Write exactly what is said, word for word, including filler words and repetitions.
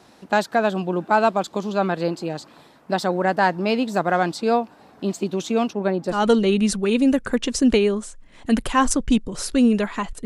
Tasca desenvolupada pels cossos d'emergències, de seguretat, mèdics, de prevenció, institucions, organitzacions. Saw the ladies waving their kerchiefs and veils, and the castle people swinging their hats